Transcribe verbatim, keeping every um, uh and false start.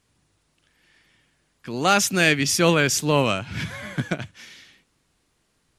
Классное, веселое слово.